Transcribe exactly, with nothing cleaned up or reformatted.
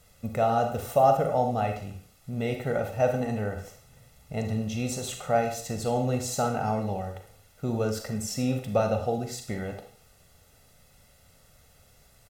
God, the Father Almighty, maker of heaven and earth, and in Jesus Christ, his only Son, our Lord, who was conceived by the Holy Spirit,